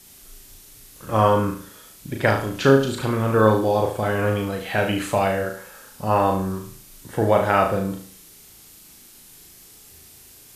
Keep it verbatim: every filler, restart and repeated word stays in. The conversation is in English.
Um, the Catholic Church is coming under a lot of fire, and I mean like heavy fire, um, for what happened.